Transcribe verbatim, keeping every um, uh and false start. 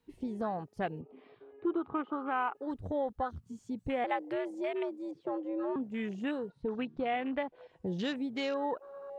suffisante. Toute autre chose à Outreau, participer à la deuxième édition du Monde du Jeu ce week-end. Jeux vidéo